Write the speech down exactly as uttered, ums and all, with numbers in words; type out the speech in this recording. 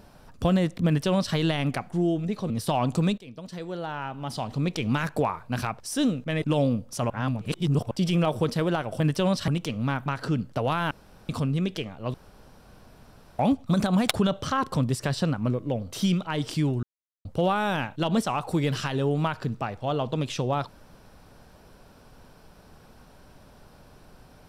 เพราะในมันจะต้องใช้แรงกับรูมที่คนสอนคนไม่เก่งต้องใช้เวลามาสอนคนไม่เก่งมากกว่านะครับซึ่งมันลงสำหรับอาร์มบอกจริงๆเราควรใช้เวลากับคนที่จะต้องใช้ที่เก่งมากมากขึ้นแต่ว่าคนที่ไม่เก่งอ่ะเรามันทำให้คุณภาพของ discussion อ่ะมันลดลงทีม ไอ คิว เพราะว่าเราไม่สามารถคุยกัน high level มากขึ้นไปเพราะเราต้อง make sure ว่า